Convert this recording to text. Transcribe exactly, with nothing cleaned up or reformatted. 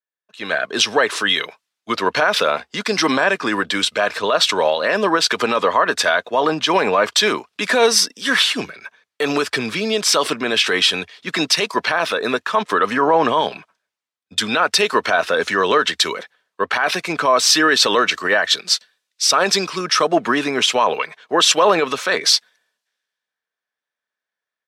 Map is right for you. With Repatha, you can dramatically reduce bad cholesterol and the risk of another heart attack while enjoying life too, because you're human. And with convenient self-administration, you can take Repatha in the comfort of your own home. Do not take Repatha if you're allergic to it. Repatha can cause serious allergic reactions. Signs include trouble breathing or swallowing, or swelling of the face.